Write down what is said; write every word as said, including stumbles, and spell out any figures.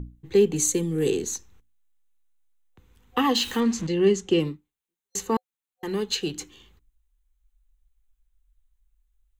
play the same race. Ash counts the race game. His father cannot cheat.